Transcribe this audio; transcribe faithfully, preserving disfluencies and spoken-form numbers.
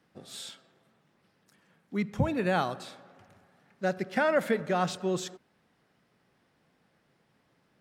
We pointed out that the counterfeit gospels